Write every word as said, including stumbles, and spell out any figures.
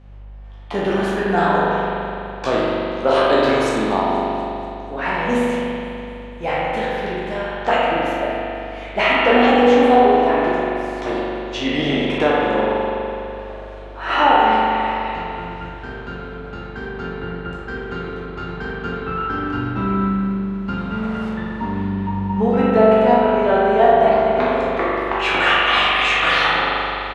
تدرس بالمعقول. طيب راح أدرس بالمعقول. وعلى نفسي يعني تخفي الكتاب تحت المسألة لحتى ما حدا يشوفها وانت عم تدرس. طيب جيبي لي الكتاب بالأول. حاضر. مو بدك كتاب الرياضيات تحت؟ شكرا شكرا.